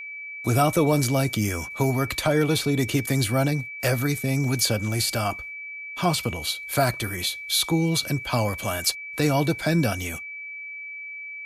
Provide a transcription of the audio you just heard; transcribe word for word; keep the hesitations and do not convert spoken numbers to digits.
Without the ones like you, who work tirelessly to keep things running, everything would suddenly stop. Hospitals, factories, schools, and power plants, they all depend on you.